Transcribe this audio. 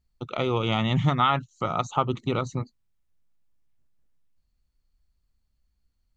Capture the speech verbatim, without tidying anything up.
ايوه يعني انا عارف اصحابي كتير اصلا.